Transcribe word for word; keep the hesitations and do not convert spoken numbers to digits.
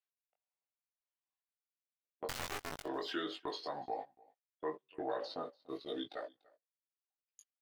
La conservació és bastant bo, tot trobar-se deshabitat.